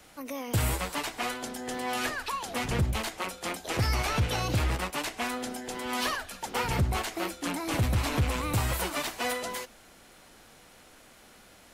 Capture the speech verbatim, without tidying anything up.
My girl.